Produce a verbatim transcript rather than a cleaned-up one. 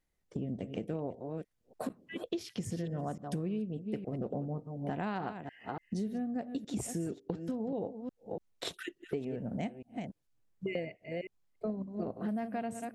っていうんだけど、呼吸に意識するのはどういう意味って今度思ったら、自分が息吸う音を聞くっていうのね。で、えー、と鼻から吸っ